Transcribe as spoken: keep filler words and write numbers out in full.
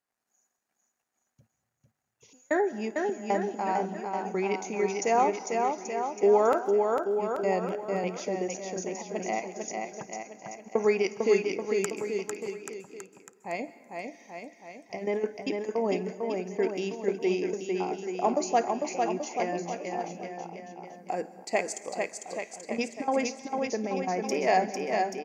Here you can um, read it to yourself, or or or you can make sure this doesn't have an X. Read it to you. Okay, okay, okay, and then it'll keep going, going through each of these, almost like almost like each in a textbook. Text, text, and you can always know the main idea.